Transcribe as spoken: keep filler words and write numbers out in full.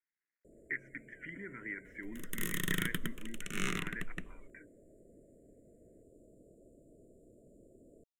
Es gibt viele Variationsmöglichkeiten und normale Ablauf.